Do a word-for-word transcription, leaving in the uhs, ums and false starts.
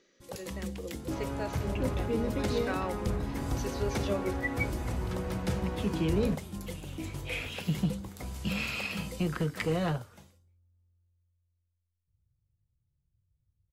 Por exemplo, você que está assistindo o Pascal, não sei se você já ouviu. Que delícia! E cacau.